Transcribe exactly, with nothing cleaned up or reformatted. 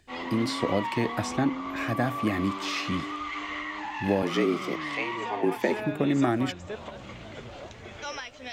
این سوال که اصلا هدف یعنی چی؟ واژه‌ای که خیلی همون فکر میکنیم معنیش